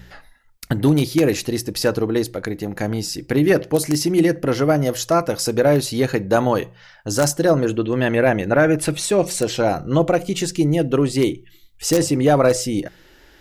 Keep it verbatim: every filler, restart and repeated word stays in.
Дуня Херыч, триста пятьдесят рублей с покрытием комиссии. Привет, после семи лет проживания в Штатах собираюсь ехать домой. Застрял между двумя мирами. Нравится все в США, но практически нет друзей. Вся семья в России.